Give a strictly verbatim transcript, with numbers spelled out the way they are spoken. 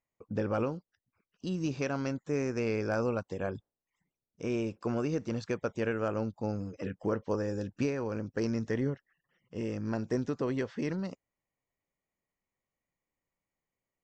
del balón y ligeramente de lado lateral. Eh, como dije, tienes que patear el balón con el cuerpo de- del pie o el empeine interior. Eh, mantén tu tobillo firme.